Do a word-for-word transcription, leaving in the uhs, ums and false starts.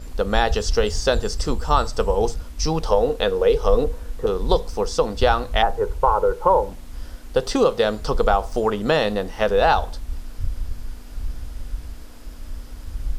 The magistrate sent his two constables, Zhu Tong and Lei Heng, to look for Song Jiang at his father's home. The two of them took about forty men and headed out.